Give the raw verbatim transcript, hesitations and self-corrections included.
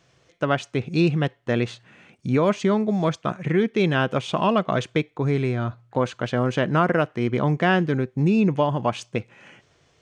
hirvittävästi ihmettelisi, jos jonkunmoista rytinää tuossa alkaisi pikkuhiljaa, koska se on se narratiivi on kääntynyt niin vahvasti